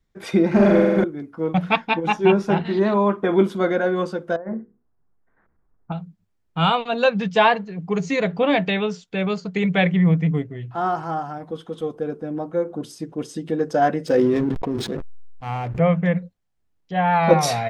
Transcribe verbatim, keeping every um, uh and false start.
है बिल्कुल, कुर्सी हो सकती है, वो टेबल्स वगैरह भी हो सकता है। हाँ हाँ, मतलब जो चार कुर्सी रखो ना, टेबल्स टेबल्स तो तीन पैर की भी होती कोई कोई। हाँ हाँ हाँ, कुछ कुछ होते रहते हैं, मगर कुर्सी कुर्सी के लिए चार ही चाहिए बिल्कुल से। हाँ तो फिर क्या अच्छा, भाई।